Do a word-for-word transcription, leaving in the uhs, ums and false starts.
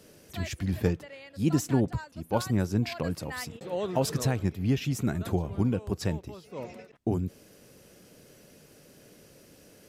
Im Spielfeld jedes Lob, die Bosnier sind stolz auf sie. Ausgezeichnet, wir schießen ein Tor, hundertprozentig. Und